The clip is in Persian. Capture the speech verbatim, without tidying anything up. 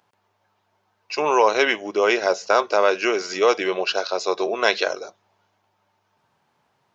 چون راهبی بودایی هستم توجه زیادی به مشخصات او نکردم.